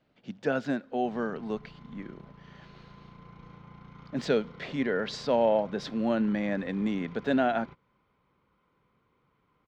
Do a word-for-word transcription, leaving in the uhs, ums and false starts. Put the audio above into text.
He doesn't overlook you. And so Peter saw this one man in need. But then I